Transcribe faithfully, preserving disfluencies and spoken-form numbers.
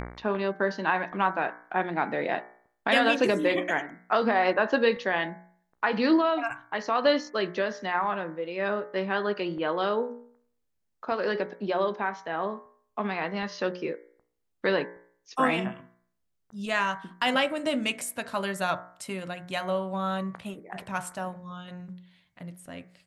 toenail person. I I'm not that. I haven't got there yet. I know yeah, that's like a big trend. Okay, that's a big trend. I do love. Yeah. I saw this like just now on a video. They had like a yellow color, like a yellow pastel. Oh my god, I think that's so cute for like spring. Oh, yeah. Yeah, I like when they mix the colors up too, like yellow one, pink yeah. pastel one, and it's like